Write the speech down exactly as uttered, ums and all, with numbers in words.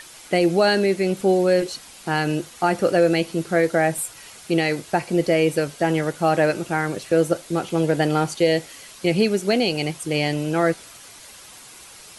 they were moving forward. Um, I thought they were making progress. You know, back in the days of Daniel Ricciardo at McLaren, which feels much longer than last year, you know, he was winning in Italy, and Norris